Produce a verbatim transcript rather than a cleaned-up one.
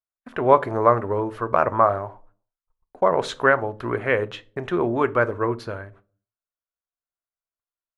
After walking along the road for about a mile, Quarles scrambled through a hedge into a wood by the roadside.